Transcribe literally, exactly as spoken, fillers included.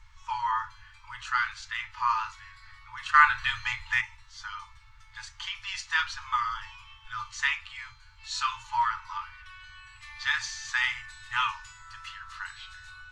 far, and we're trying to stay positive, and we're trying to do big things. So just keep these steps in mind, and it'll take you so far in life. Just say no to peer pressure.